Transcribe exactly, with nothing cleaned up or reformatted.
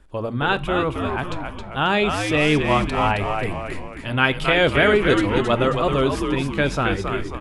For the matter of that, I say what I think, and I care very little whether others think as I do.